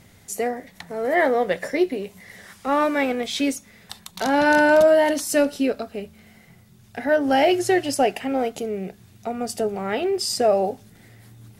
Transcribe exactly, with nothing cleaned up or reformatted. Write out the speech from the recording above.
They're, oh, they're a little bit creepy. Oh my goodness, she's, oh, that is so cute. Okay, her legs are just like kind of like in almost a line, so